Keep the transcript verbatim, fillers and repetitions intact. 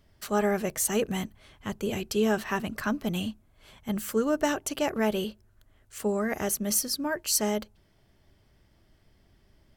flutter of excitement at the idea of having company, and flew about to get ready, for, as Missus March said,